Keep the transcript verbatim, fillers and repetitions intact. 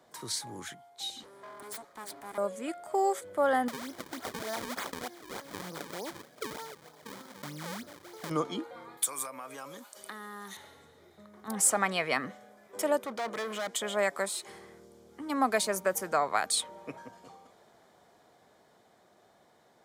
tu służyć. Rowików, polędników. No i co zamawiamy? Sama nie wiem. Tyle tu dobrych rzeczy, że jakoś nie mogę się zdecydować.